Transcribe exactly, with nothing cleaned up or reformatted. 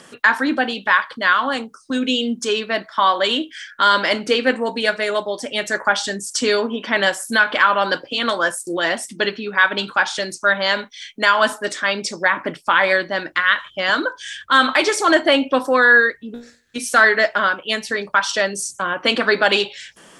everybody back now, including David Pauly. Um, and David will be available to answer questions too. He kind of snuck out on the panelist list, but if you have any questions for him, now is the time to rapid fire them at him. Um, I just want to thank, before we start um, answering questions, uh, thank everybody